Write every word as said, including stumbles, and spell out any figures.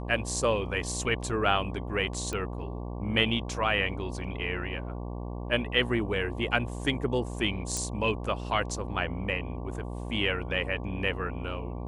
And so they swept around the great circle, many triangles in area. And everywhere the unthinkable thing smote the hearts of my men with a fear they had never known.